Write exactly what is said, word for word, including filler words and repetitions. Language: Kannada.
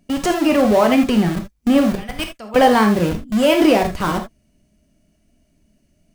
ಐಟಮ್ಗಿರೋ ವಾರಂಟಿನ ನೀವು ಗಣನೆಗೆ ತಗೊಳ್ಳಲ್ಲ ಅಂದ್ರೆ ಏನ್ರಿ ಅರ್ಥ?